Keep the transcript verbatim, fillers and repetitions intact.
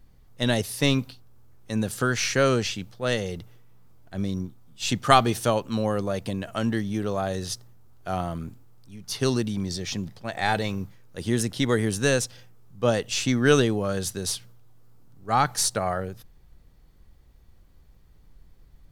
And I think in the first show she played, I mean, she probably felt more like an underutilized um, utility musician, adding, like, here's the keyboard, here's this. But she really was this rock star.